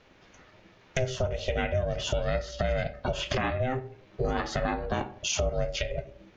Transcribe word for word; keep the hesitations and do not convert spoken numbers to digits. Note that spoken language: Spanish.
Es originario del sudeste de Australia, Nueva Zelanda, sur de Chile.